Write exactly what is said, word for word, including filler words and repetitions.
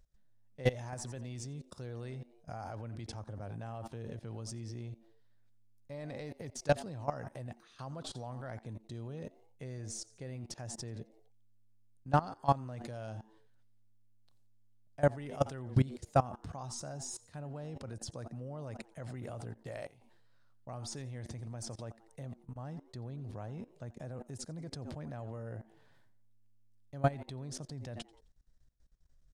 It hasn't been easy, clearly. Uh, I wouldn't be talking about it now if it, if it was easy. And it, it's definitely hard. And how much longer I can do it is getting tested, not on like a every other week thought process kind of way, but it's like more like every other day, where I'm sitting here thinking to myself, like, am I doing right? Like, I don't, it's going to get to a point now where, am I doing something that